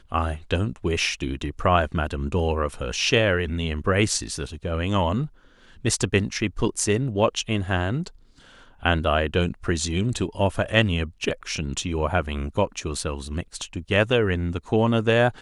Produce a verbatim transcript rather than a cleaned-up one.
I don't wish to deprive Madame Dor of her share in the embraces that are going on," Mister Bintrey puts in, watch in hand, "and I don't presume to offer any objection to your having got yourselves mixed together in the corner there